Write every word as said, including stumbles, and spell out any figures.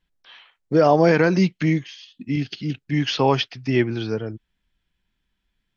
Ve ama herhalde ilk büyük ilk ilk büyük savaştı diyebiliriz herhalde.